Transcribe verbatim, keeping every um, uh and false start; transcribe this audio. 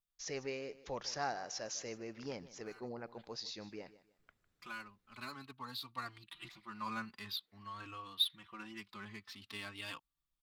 se ve forzada, o sea, se ve bien, se ve como una composición bien. Claro, realmente por eso para mí Christopher Nolan es uno de los mejores directores que existe a día de hoy.